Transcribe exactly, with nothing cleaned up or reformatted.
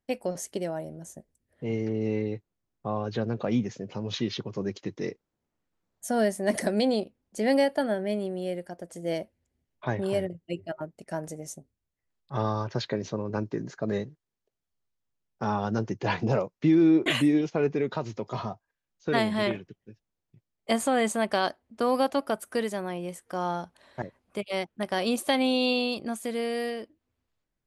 結構好きではあります。ええ、ああ、じゃあなんかいいですね。楽しい仕事できてて。そうです。なんか目に、自分がやったのは目に見える形で見えはいはい。るのがいいかなって感じですね。ああ、確かにその、なんていうんですかね。ああ、なんて言ったらいいんだろう。ビュー、ビューされてる数とか、そういうのも見れるっはいはい。てことです。え、そうです。なんか動画とか作るじゃないですか。はい。で、なんかインスタに載せる